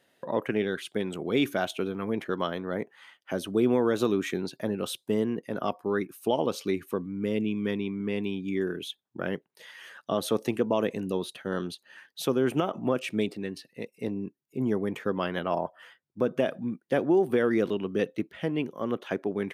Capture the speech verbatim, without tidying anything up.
alternator spins way faster than a wind turbine, right? Has way more resolutions, and it'll spin and operate flawlessly for many, many, many years, right? Uh, so think about it in those terms. So there's not much maintenance in in your wind turbine at all, but that that will vary a little bit depending on the type of wind